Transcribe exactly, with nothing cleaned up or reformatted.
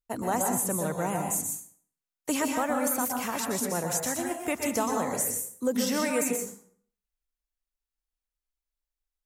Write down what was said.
at less than similar brands. They have buttery soft cashmere sweaters starting at fifty dollars. Luxurious